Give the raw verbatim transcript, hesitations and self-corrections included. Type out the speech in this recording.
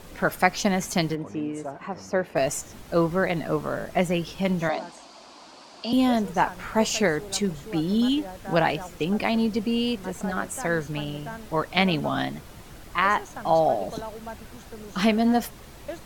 perfectionist tendencies have surfaced over and over as a hindrance. And that pressure to be what I think I need to be does not serve me or anyone at all. I'm in the